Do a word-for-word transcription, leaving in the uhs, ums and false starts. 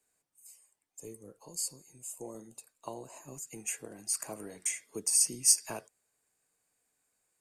They were also informed all health insurance coverage would cease at